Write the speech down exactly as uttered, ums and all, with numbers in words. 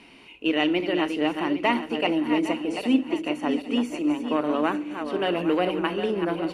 Y realmente una ciudad fantástica, la influencia jesuítica es altísima en Córdoba, es uno de los lugares más lindos,